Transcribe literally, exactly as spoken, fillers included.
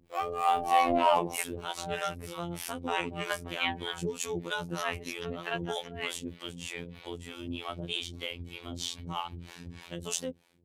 そして